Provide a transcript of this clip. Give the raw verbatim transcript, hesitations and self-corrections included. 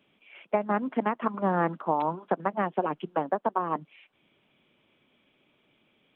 ดังนั้นคณะทำงานของสำนักงานสลากกินแบ่งรัฐบาล